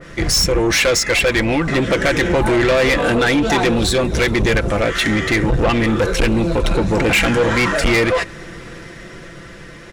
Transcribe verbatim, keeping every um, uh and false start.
Să-și mult. Din păcate, podul Iloaie, înainte de muzeon, trebuie de reparat cimitirul. Oameni bătrâni nu pot coborî și am vorbit ieri